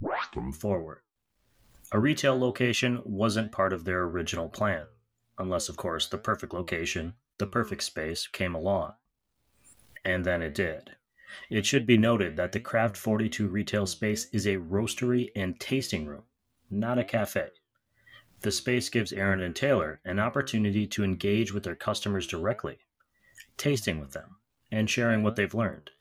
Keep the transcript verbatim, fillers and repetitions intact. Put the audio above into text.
from forward. A retail location wasn't part of their original plan, unless, of course, the perfect location, the perfect space came along. And then it did. It should be noted that the Craft forty-two retail space is a roastery and tasting room, not a cafe. The space gives Aaron and Taylor an opportunity to engage with their customers directly, tasting with them, and sharing what they've learned,